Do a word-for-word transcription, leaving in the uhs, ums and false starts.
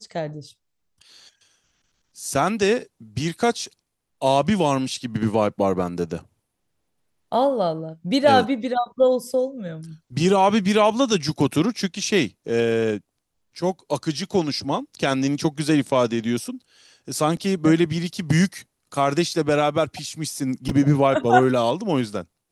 kardeşim. Sen de birkaç abi varmış gibi bir vibe var bende de. Allah Allah. Bir Evet. abi bir abla olsa olmuyor mu? Bir abi bir abla da cuk oturur. Çünkü şey e, çok akıcı konuşman. Kendini çok güzel ifade ediyorsun. E, sanki böyle bir iki büyük kardeşle beraber pişmişsin gibi bir vibe var. Öyle aldım o yüzden.